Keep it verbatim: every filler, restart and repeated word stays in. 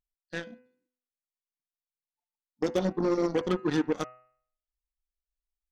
É. Botar no, no, botar no currículo.